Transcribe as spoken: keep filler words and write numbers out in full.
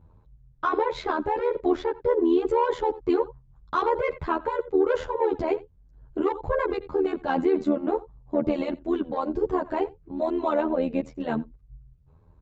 আমার সাঁতারের পোশাকটা নিয়ে যাওয়া সত্ত্বেও আমাদের থাকার পুরো সময়টাই রক্ষণাবেক্ষণের কাজের জন্য হোটেলের পুল বন্ধ থাকায় মনমরা হয়ে গেছিলাম।